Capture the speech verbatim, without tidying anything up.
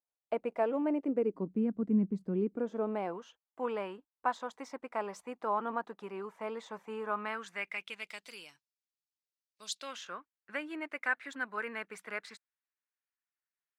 Επικαλούμενη την περικοπή από την επιστολή προς Ρωμαίους, που λέει «Πας ώστις επικαλεστεί το όνομα του Κυρίου θέλει σωθεί» οι Ρωμαίους δέκα και δεκατρία. Ωστόσο, δεν γίνεται κάποιος να μπορεί να επιστρέψει